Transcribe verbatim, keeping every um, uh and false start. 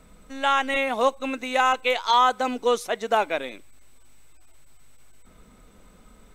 अल्लाह ने हुक्म दिया कि आदम को सजदा करें।